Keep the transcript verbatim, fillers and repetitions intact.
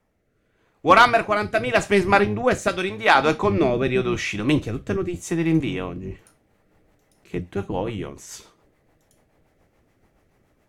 Warhammer quarantamila Space Marine due è stato rinviato e con nuovo periodo uscito. Minchia, tutte notizie di rinvio oggi. Che due coglions.